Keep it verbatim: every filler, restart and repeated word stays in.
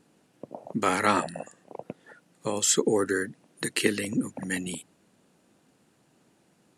Bahram also ordered the killing of many.